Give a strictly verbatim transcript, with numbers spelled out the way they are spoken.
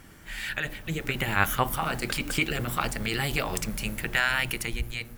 อะไรแล้วอย่าไปด่าเขาเขาอาจจะคิดคิดเลยมันเขาอาจจะไม่ไล่แกออกจริงๆก็ได้แกใจเย็น